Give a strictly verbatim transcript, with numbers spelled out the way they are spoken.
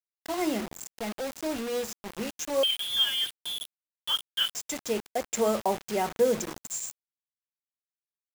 Clients can also use virtual to take a tour of their buildings.